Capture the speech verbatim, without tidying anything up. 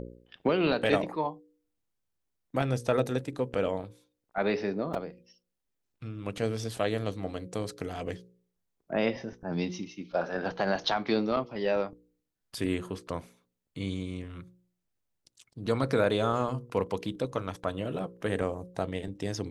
Bueno, el Pero, Atlético, bueno, está el Atlético, pero a veces, ¿no? A veces. muchas veces falla en los momentos clave. Esos también sí, sí pasa. Hasta en las Champions, ¿no? Han fallado. Sí, justo. Y yo me quedaría por poquito con la española, pero también tiene su